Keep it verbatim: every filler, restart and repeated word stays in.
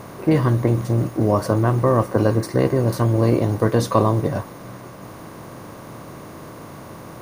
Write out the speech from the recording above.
P. Huntington was a member of the Legislative Assembly in British Columbia.